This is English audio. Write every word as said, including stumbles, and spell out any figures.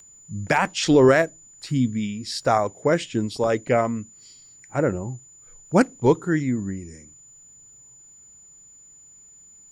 Bachelorette T V style questions like, um, I don't know, what book are you reading?